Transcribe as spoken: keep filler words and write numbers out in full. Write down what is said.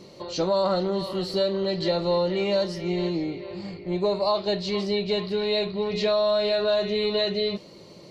شما هنوز تو سن جوانی هستی. میگفت آخه چیزی که توی کوچه های مدینه دید